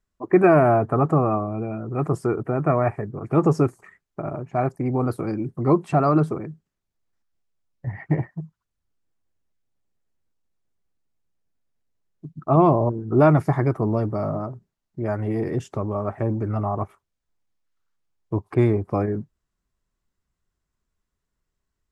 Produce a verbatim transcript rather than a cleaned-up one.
وكده تلاتة تلاتة ص- تلاتة واحد ولا تلاتة صفر. مش عارف تجيب ولا سؤال، ما جاوبتش على ولا سؤال. اه لا، انا في حاجات والله بقى، يعني قشطة بقى، بحب ان انا اعرفها. اوكي طيب.